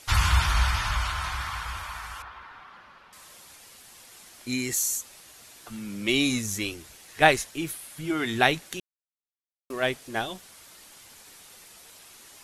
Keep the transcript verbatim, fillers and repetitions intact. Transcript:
is amazing. Guys, if you're liking right now,